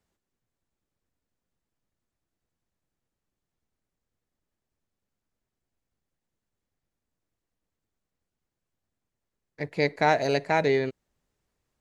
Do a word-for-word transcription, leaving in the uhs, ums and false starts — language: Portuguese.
É que é ca... ela é careira.